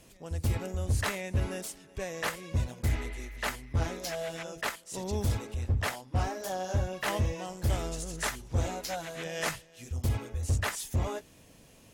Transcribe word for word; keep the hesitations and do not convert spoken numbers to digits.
Wanna get a little scandalous, babe. And I'm gonna give you my love. Said you're gonna get all my love, all my love. Just the two of us. Yeah. You don't wanna miss this for